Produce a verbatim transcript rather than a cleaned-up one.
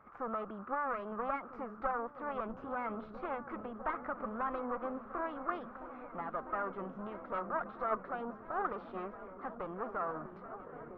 So maybe brewing reactors Doel three and Tihange two could be back up and running within three weeks, now that Belgium's nuclear watchdog claims all issues have been resolved.